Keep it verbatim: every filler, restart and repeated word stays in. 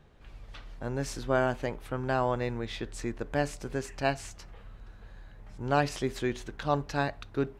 And this is where I think from now on in we should see the best of this test. Nicely through to the contact, good